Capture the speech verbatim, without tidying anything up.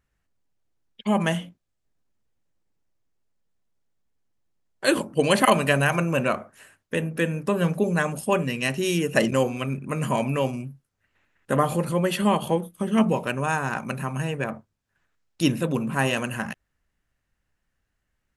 ชอบไหมเอ้ยผมก็ชอบเหมือนกันนะมันเหมือนแบบเป็นเป็นต้มยำกุ้งน้ำข้นอย่างเงี้ยที่ใส่นมมันมันหอมนมแต่บางคนเขาไม่ชอบเขาเขาชอบบอกกันว่ามันทำให้แบบกลิ่นสมุนไพรอ่ะมันหาย